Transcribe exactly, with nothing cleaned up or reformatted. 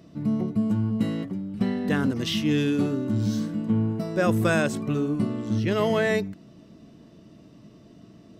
Down to my shoes, Belfast blues, you know, Hank.